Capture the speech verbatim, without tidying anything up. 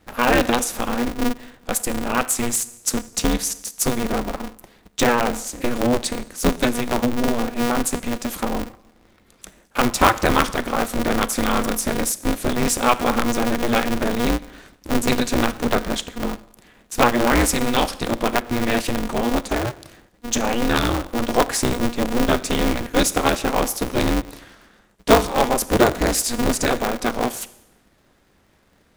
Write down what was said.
all das vereinten, was den Nazis zutiefst zuwider war. Jazz, Erotik, subversiver Humor, emanzipierte Frauen. Am Tag der Machtergreifung der Nationalsozialisten verließ Abraham seine Villa in Berlin und siedelte nach Budapest über. Zwar gelang es ihm noch, die Operetten Märchen im Grand Hotel, Jaina und Roxy und ihr Wunderteam in Österreich herauszubringen, doch auch aus Budapest musste er bald darauf